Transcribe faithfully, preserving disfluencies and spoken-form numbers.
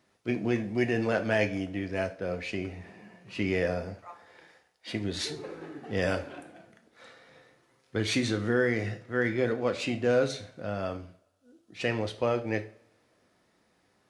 We, we, we didn't let Maggie do that, though. She, she, uh, she was, yeah. But she's a very, very good at what she does. Um, shameless plug, Nick